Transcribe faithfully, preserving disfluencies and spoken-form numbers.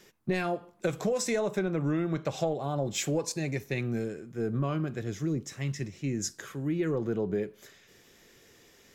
Now, of course, the elephant in the room with the whole Arnold Schwarzenegger thing, the, the moment that has really tainted his career a little bit,